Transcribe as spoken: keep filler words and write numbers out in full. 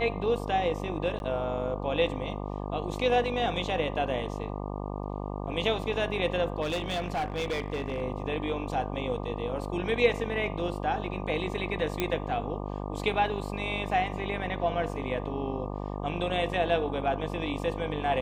एक दोस्त था ऐसे उधर कॉलेज में, और उसके साथ ही मैं हमेशा रहता था, ऐसे हमेशा उसके साथ ही रहता था। कॉलेज में हम साथ में ही बैठते थे, जिधर भी हम साथ में ही होते थे। और स्कूल में भी ऐसे मेरा एक दोस्त था, लेकिन पहली से लेकर दसवीं तक था वो। उसके बाद उसने साइंस ले लिया, मैंने कॉमर्स ले लिया, तो हम दोनों ऐसे अलग हो गए। बाद में सिर्फ रिसेस में मिलना